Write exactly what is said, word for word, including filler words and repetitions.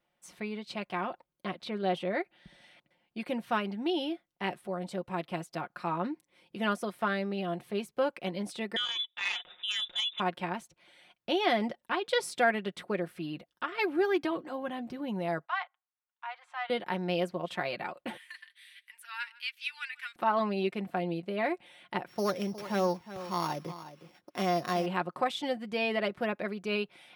for you to check out at your leisure. You can find me at foreign show podcast dot com. You can also find me on Facebook and Instagram podcast. And I just started a Twitter feed. I really don't know what I'm doing there, but I decided I may as well try it out. And so if you want to come follow me, you can find me there at four in tow pod. And I have a question of the day that I put up every day.